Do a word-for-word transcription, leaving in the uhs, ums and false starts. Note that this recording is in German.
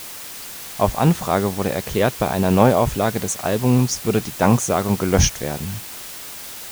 Auf Anfrage wurde erklärt, bei einer Neuauflage des Albums würde die Danksagung gelöscht werden.